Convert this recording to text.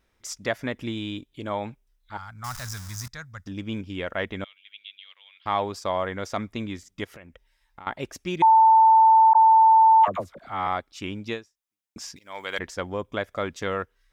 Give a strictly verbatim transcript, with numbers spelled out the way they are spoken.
it's definitely, you know, uh, not as a visitor, but living here, right? You know, living in your own house, or, you know, something is different. Uh, experience of uh, changes, you know, whether it's a work-life culture,